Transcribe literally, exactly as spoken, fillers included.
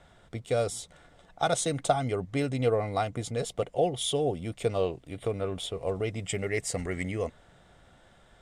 because at the same time you're building your online business, but also you can you can also already generate some revenue.